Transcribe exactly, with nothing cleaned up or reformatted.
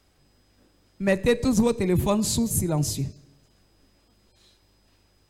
Mettez tous vos téléphones sous silencieux.